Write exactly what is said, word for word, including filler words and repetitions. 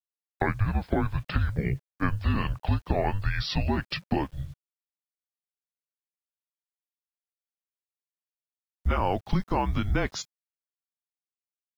Identify the table, and then click on the Select button. Now click on the Next